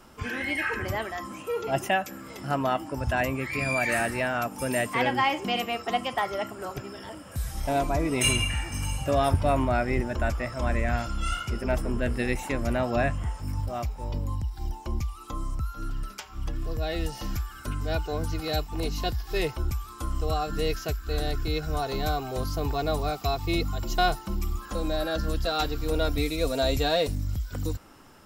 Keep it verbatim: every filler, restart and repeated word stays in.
कपड़े दा बनाते। अच्छा, हम आपको बताएंगे कि हमारे आज यहाँ आपको नेचुरल। हेलो गाइस, मेरे पेपर लगे ताजे तक ब्लॉग नहीं बना तो आप भी नहीं, तो आपको हम अभी बताते हैं हमारे यहाँ इतना सुंदर दृश्य बना हुआ है। तो आपको तो गाइस मैं पहुँच गया अपनी छत पे। तो आप देख सकते हैं कि हमारे यहाँ मौसम बना हुआ है काफ़ी अच्छा। तो मैंने सोचा आज क्यों ना वीडियो बनाई जाए।